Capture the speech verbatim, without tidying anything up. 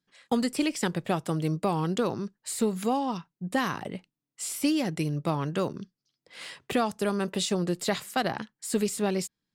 Om du till exempel pratar om din barndom, så var där. Se din barndom. Pratar om en person du träffade, så visualisera